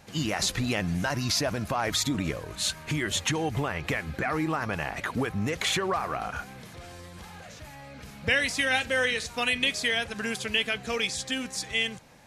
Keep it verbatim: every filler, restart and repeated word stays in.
E S P N ninety-seven point five Studios. Here's Joel Blank and Barry Laminack with Nick Sharara. Barry's here at Barry is Funny. Nick's here at the producer Nick. I'm Cody Stutes in